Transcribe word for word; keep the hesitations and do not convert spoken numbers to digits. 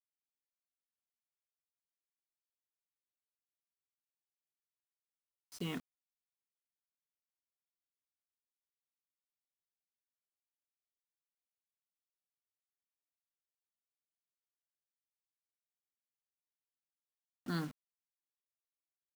Sì. Mh.